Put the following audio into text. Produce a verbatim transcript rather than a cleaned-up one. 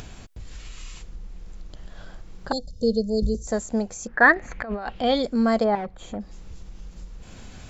как переводится с мексиканского эль мариачи